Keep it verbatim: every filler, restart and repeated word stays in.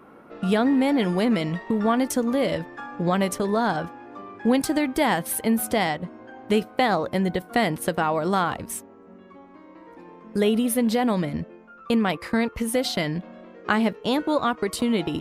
Young men and women who wanted to live, wanted to love, went to their deaths instead. They fell in the defense of our lives. Ladies and gentlemen, in my current position, I have ample opportunity